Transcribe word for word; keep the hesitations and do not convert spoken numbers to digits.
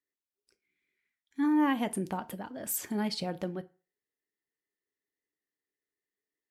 I had some thoughts about this, and I shared them with